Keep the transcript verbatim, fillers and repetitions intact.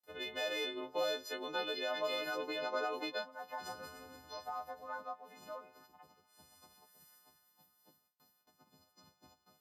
Primero y grupo, el segundo lo lleva Morona, Ubiana para Ubita. Está asegurando la posición.